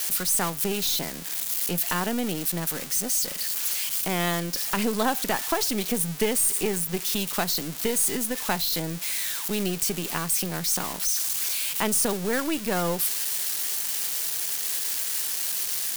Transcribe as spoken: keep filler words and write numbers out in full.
for salvation if Adam and Eve never existed? And I loved that question because this is the key question. This is the question we need to be asking ourselves. And so where we go